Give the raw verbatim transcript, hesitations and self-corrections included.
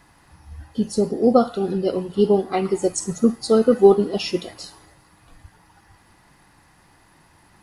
Die zur Beobachtung in der Umgebung eingesetzten Flugzeuge wurden erschüttert.